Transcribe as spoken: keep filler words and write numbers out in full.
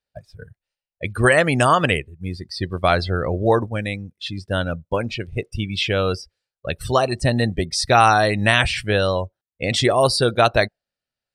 supervisor, a Grammy-nominated music supervisor, award-winning. She's done a bunch of hit T V shows like Flight Attendant, Big Sky, Nashville, and she also got that